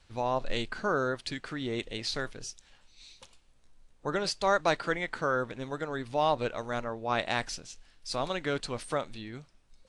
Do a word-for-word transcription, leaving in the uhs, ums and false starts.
involve a curve to create a surface. We're going to start by creating a curve, and then we're going to revolve it around our y-axis. So I'm going to go to a front view,